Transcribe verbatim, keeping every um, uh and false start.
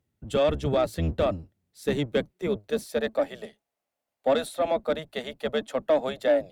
George Washington ସେହି ବ୍ୟକ୍ତି ଉଦ୍ଦେଶ୍ୟରେ କହିଲେ, ପରିଶ୍ରମ କରି କେହି କେବେ ଛୋଟ ହୋଇଯାଏନି।